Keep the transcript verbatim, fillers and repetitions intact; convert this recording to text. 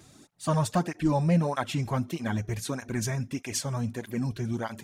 Sono state più o meno una cinquantina le persone presenti che sono intervenute durante